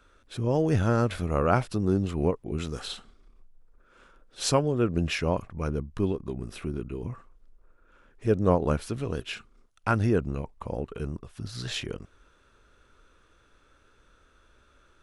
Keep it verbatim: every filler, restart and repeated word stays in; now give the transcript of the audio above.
So all we had for our afternoon's work was this. Someone had been shot by the bullet that went through the door. He had not left the village, and he had not called in the physician.